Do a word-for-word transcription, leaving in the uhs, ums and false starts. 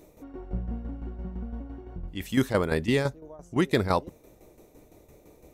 If you have an idea, we can help.